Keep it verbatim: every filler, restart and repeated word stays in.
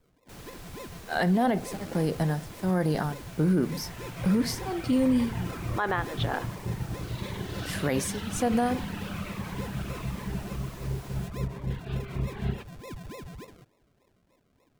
I'm not exactly an authority on boobs. Who sent you me? My manager. Tracy said that?